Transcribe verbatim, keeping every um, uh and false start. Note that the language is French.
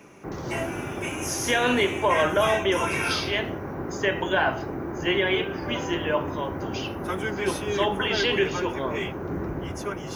Si on n'est pas l'armure du chien, ces braves, ayant épuisé leur prentouche, furent obligés de se rendre.